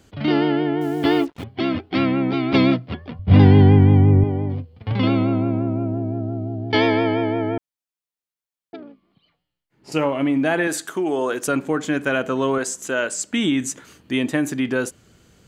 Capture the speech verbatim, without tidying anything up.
So, I mean, that is cool. It's unfortunate that at the lowest uh, speeds, the intensity does